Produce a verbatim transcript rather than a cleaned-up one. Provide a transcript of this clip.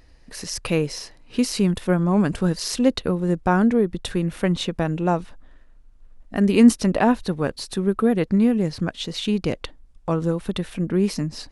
His case, he seemed for a moment to have slid over the boundary between friendship and love, and the instant afterwards to regret it nearly as much as she did, although for different reasons.